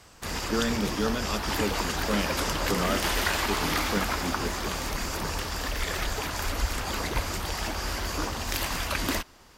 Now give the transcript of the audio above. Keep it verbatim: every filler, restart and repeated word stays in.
During the German occupation of France, Bernard acted in the French resistance.